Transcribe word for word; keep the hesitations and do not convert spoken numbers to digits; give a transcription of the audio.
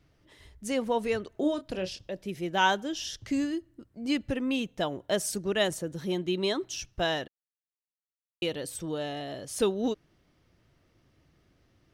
desenvolvendo outras atividades que lhe permitam a segurança de rendimentos para ter a sua saúde